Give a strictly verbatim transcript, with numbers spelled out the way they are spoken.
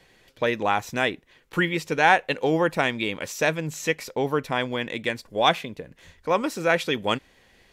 played last night. Previous to that, an overtime game, a seven six overtime win against Washington. Columbus has actually won